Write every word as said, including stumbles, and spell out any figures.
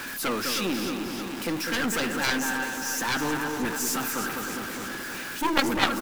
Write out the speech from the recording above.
So Sheen can translate as saddled with suffering. He was